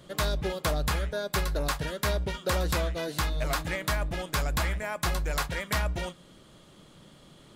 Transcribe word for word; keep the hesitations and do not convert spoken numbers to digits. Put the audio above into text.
Treme a bunda, ela treme a bunda, ela treme a bunda, ela joga junto. Ela treme a bunda, ela treme a bunda, ela treme a bunda.